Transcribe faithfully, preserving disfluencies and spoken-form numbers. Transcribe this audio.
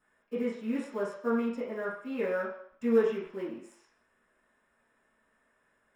It is useless for me to interfere. Do as you please.